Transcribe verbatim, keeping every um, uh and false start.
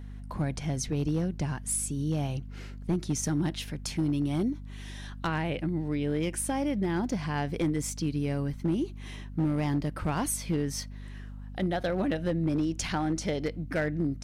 cortez radio dot c a. Thank you so much for tuning in. I am really excited now to have in the studio with me Miranda Cross, who's another one of the many talented garden